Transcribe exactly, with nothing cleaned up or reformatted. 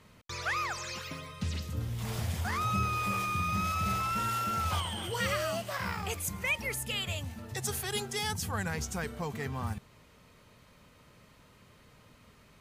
Wow! It's figure skating! It's a fitting dance for an Ice-type Pokémon.